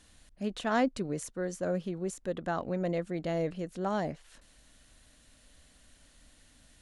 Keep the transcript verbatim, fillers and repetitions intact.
He tried to whisper as though he whispered about women every day of his life.